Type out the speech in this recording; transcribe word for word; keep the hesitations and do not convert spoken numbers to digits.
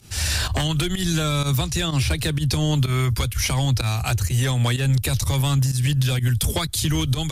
En deux mille vingt et un, chaque habitant de Poitou-Charentes a, a trié en moyenne quatre-vingt-dix-huit virgule trois kilos d'emballage.